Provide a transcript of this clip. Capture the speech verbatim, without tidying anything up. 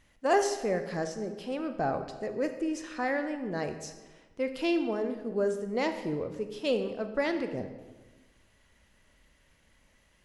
Thus, fair cousin, it came about that with these hireling knights there came one who was the nephew of the king of Brandegond.